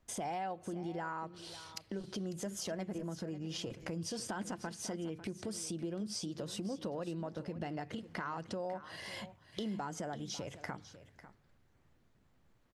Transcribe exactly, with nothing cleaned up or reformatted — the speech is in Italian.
S E O, quindi la, l'ottimizzazione per i motori di ricerca. In sostanza far salire il più possibile un sito sui motori in modo che venga cliccato in base alla ricerca.